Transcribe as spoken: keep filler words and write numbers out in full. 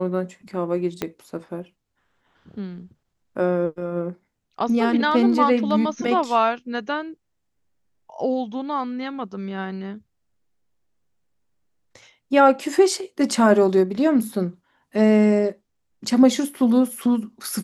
Oradan çünkü hava girecek bu sefer. Hmm. Ee, Aslında Yani binanın pencereyi mantolaması da büyütmek. var. Neden olduğunu anlayamadım yani. Ya küfe şey de çare oluyor biliyor musun? Ee, Çamaşır sulu su